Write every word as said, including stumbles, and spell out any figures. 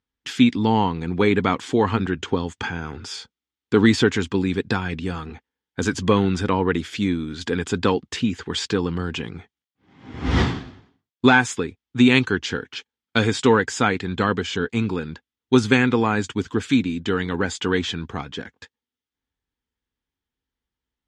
feet long and weighed about four hundred twelve pounds. The researchers believe it died young, as its bones had already fused and its adult teeth were still emerging. Lastly, the Anchor Church, a historic site in Derbyshire, England, was vandalized with graffiti during a restoration project.